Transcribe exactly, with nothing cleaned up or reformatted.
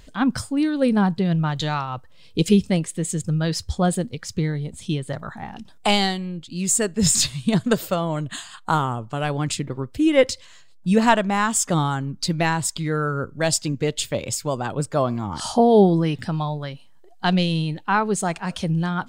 I'm clearly not doing my job if he thinks this is the most pleasant experience he has ever had. And you said this to me on the phone, uh, but I want you to repeat it. You had a mask on to mask your resting bitch face while that was going on. Holy camole. I mean, I was like, I cannot